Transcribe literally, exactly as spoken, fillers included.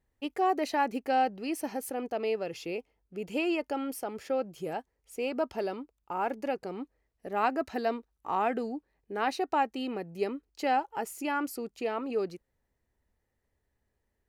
एकादशाधिक द्विसहस्रं तमे वर्षे विधेयकं संशोध्य सेबफलम्, आर्द्रकं, रागफलम्, आड़ू, नाशपाती मद्यं च अस्यां सूच्यां योजि